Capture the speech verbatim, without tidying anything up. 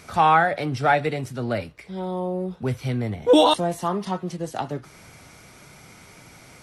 car and drive it into the lake. Oh. With him in it. So I saw him talking to this other